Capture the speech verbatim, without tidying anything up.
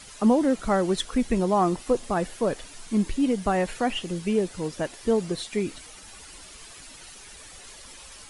A motor car was creeping along foot by foot, impeded by a freshet of vehicles that filled the street.